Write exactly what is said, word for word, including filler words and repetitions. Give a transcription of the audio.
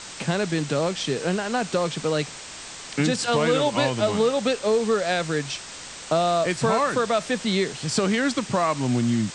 kind of been dog shit. Or not, not dog shit, but like in just a little bit, a little bit over average uh, it's for, hard. for about fifty years. So here's the problem when you